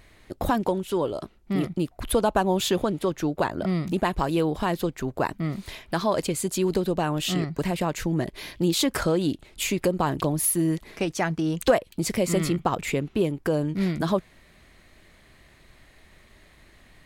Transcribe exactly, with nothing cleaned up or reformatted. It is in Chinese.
换工作了，嗯、你你做到办公室或你做主管了，嗯、你本来跑业务，后来做主管，嗯、然后而且是几乎都坐办公室，嗯、不太需要出门，你是可以去跟保险公司可以降低，对，你是可以申请保全变更，嗯、然后